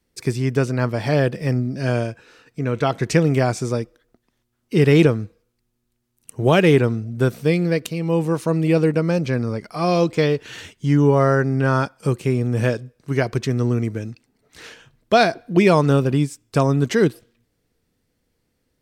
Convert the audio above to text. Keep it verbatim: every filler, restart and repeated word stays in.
It's because he doesn't have a head. And, uh, you know, Doctor Tillinghast is like, it ate him. What ate him? The thing that came over from the other dimension. Like, oh, okay, you are not okay in the head. We got to put you in the loony bin. But we all know that he's telling the truth.